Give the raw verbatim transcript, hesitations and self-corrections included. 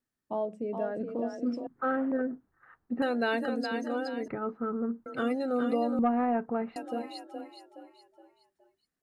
altı yedi aylık olsun. Aynen. Bir tane de arkadaşımız var ya, sandım. Aynen, onun doğum bayağı yaklaştı.